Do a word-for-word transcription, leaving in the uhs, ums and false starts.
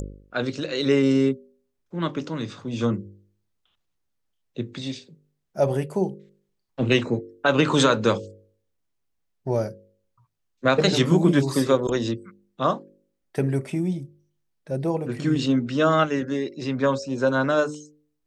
Avec la- les. Comment appelle-t-on les fruits jaunes? Les petits. Abricot. Abricots. Abricots, j'adore. Ouais. Mais après, T'aimes le j'ai beaucoup kiwi de fruits aussi. favoris. J'ai- Hein? T'aimes le kiwi. T'adores le Le kiwi, kiwi. j'aime bien les, les- j'aime bien aussi les ananas.